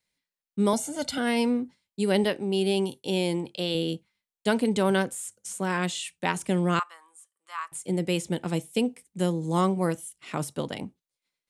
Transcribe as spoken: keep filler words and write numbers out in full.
Most of the time, you end up meeting in a Dunkin' Donuts slash Baskin Robbins that's in the basement of, I think, the Longworth house building.